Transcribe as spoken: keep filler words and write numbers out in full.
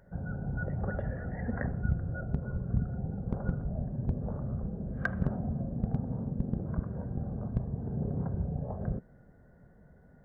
Te escuchas cerca.